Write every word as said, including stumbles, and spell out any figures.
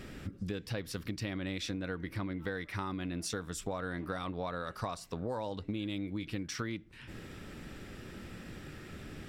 the types of contamination that are becoming very common in surface water and groundwater across the world, meaning we can treat